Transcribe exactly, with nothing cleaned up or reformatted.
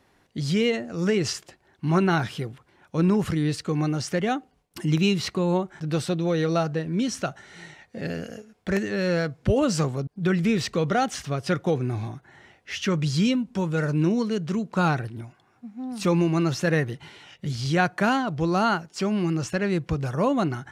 Є лист монахів Онуфріївського монастиря, Львівського, до судової влади міста, позов до Львівського братства церковного, щоб їм повернули друкарню цьому монастиреві, яка була цьому монастиреві подарована